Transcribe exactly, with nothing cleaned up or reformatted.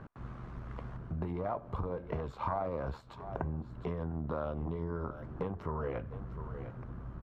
The output is highest in the near infrared.